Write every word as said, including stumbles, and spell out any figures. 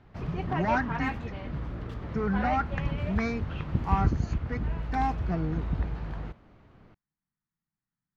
Want it to not make a spectacle